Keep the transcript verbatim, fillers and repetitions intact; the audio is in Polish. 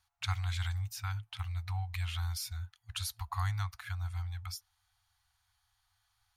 Czarne źrenice, czarne długie rzęsy, oczy spokojne, utkwione we mnie bez...